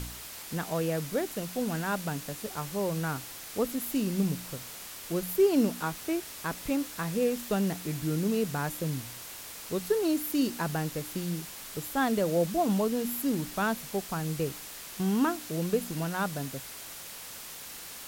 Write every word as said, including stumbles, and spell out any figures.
Na ɔyɛ Britain fo wɔn abankɛse ahorow na wɔsisi no mu kor. Wosi no afe apem aheson na aduonum ebaasa mu. Wotumi si abankɛse yi osande wɔbɔ mmɔden siw France fo kwan dɛ mma wɔn besi wɔn abankɛse